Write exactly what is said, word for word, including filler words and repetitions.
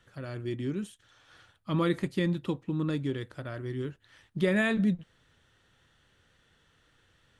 karar veriyoruz. Amerika kendi toplumuna göre karar veriyor. Genel bir